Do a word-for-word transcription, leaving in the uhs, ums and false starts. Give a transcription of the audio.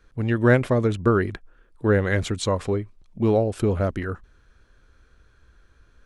"When your grandfather's buried," Graham answered softly, "we'll all feel happier."